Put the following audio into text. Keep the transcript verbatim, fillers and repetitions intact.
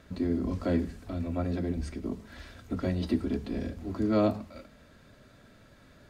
っていう若いあのマネージャーがいるんですけど、迎えに来てくれて、僕が